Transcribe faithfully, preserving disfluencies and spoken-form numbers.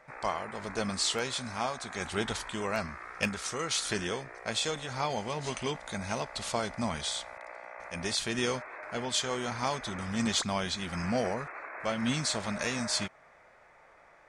part of a demonstration how to get rid of Q R M. In the first video I showed you how a Wellbrook loop can help to fight noise. In this video I will show you how to diminish noise even more by means of an A N C